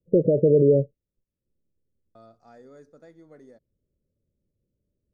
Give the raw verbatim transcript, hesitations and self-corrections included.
तो कैसे बढ़िया? आईओएस पता है क्यों बढ़िया है?